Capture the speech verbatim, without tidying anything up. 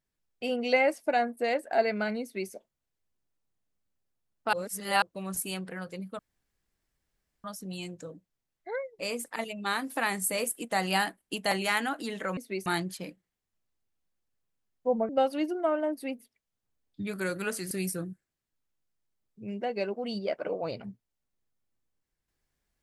Inglés, francés, alemán y suizo. O sea, como siempre, no tienes conocimiento. Es alemán, francés, italiano, italiano y el Suizo. romanche. Como los suizos no hablan suizo. Yo creo que lo soy suizo. Da qué locurilla, pero bueno.